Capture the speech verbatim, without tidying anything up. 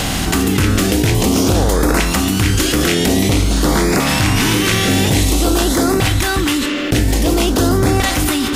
Gumi, gumi, gumi, gumi, gumi así.